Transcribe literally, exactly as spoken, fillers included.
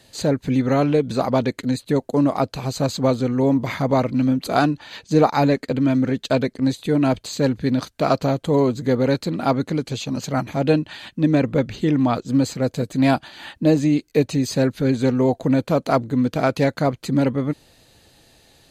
ሰልፍ ሊብራል ብዛዕባ ደቂ ኣንስትዮ ቁኑዕ ኣተሓሳስባ ዘለዎም ብሓባር ንምምፃእን ዝለዓለ ቅድመ ምርጫ ደቂ ኣንስትዮ ናብቲ ሰልፊ ንኽተኣታቶ ዝገበረትን ኣብ ክልተ ሽሕን ዓሰርተ ሓደን ንመርበብ ሂልማ ዝመስረተትን እያ ነዚ እቲ ሰልፊ ዘለዎ ኩነታት ኣብ ግምት ኣትያ ካብቲ መርበብ